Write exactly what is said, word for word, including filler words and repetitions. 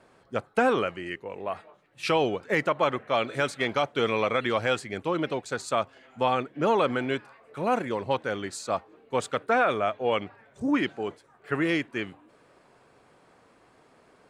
Ja tällä viikolla show ei tapahdukaan Helsingin kattojonalla Radio Helsingin toimituksessa, vaan me olemme nyt Clarion hotellissa, koska täällä on huiput creative